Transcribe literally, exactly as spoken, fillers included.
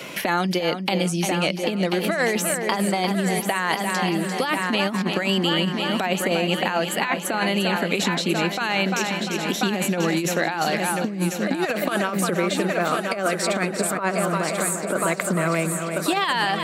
found it found and is using it in the reverse, and then uses that to blackmail Brainy by saying if Alex acts on any information she may find, he has no more use for Alex. You had a fun observation about Alex trying to spy on Lex, but Lex knowing. Yeah.